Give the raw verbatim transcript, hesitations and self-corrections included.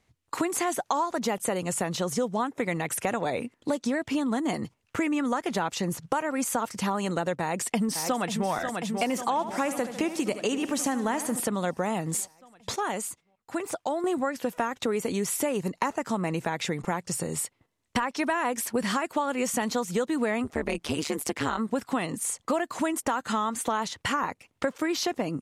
Quince has all the jet-setting essentials you'll want for your next getaway, like European linen, premium luggage options, buttery soft Italian leather bags, and bags, so much and more. So much more. And is all priced at fifty to eighty percent less than similar brands. Plus, Quince only works with factories that use safe and ethical manufacturing practices. Pack your bags with high-quality essentials you'll be wearing for vacations to come with Quince. Go to quince.com slash pack for free shipping